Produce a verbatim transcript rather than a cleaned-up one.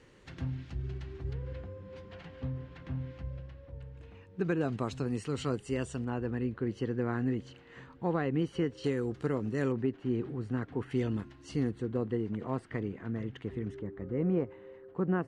Dobar dan, poštovani slušalci, ja sam Nada Marinković-Radovanović. Ova emisija će u prvom delu biti u znaku filma. Sinoć su dodeljeni Oskari Američke filmske akademije. Kod nas